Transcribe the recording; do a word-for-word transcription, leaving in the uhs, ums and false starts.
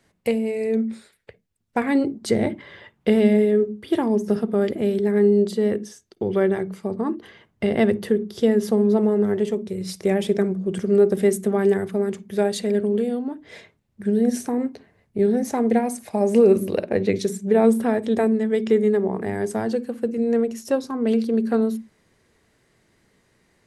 Eee, bence, eee, biraz daha böyle eğlence olarak falan, eee, evet, Türkiye son zamanlarda çok gelişti. Gerçekten Bodrum'da da festivaller falan çok güzel şeyler oluyor ama Yunanistan Yunanistan biraz fazla hızlı açıkçası. Biraz tatilden ne beklediğine bağlı. Eğer sadece kafa dinlemek istiyorsan belki Mykonos.